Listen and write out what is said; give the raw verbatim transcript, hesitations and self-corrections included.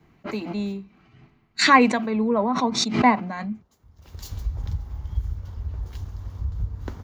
ติดีใครจะไปรู้หรอว่าเขาคิดแบบนั้น